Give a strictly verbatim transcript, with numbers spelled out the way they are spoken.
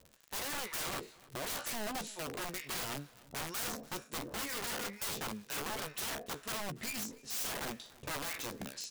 Anyway, nothing useful can be done unless with the clear recognition that we have kept the prone peace second to righteousness.